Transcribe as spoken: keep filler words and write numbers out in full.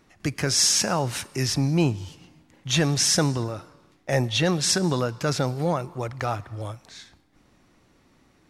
because self is me, Jim Cymbala, and Jim Cymbala doesn't want what God wants.